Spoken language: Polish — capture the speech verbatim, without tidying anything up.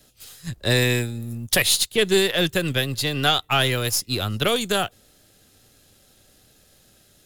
Cześć, kiedy L ten będzie na iOS i Androida?